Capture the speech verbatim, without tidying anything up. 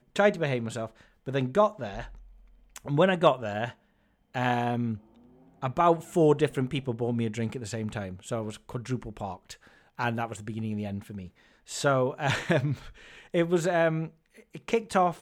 tried to behave myself, but then got there. And when I got there, um, about four different people bought me a drink at the same time. So I was quadruple parked. And that was the beginning and the end for me. So um, it was, um, it kicked off